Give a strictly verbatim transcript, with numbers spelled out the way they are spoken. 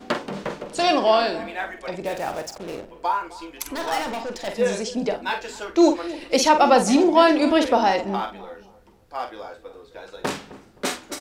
Zu den Rollen, erwidert der Arbeitskollege. Nach einer Woche treffen sie sich wieder. Du, ich habe aber sieben Rollen übrig behalten.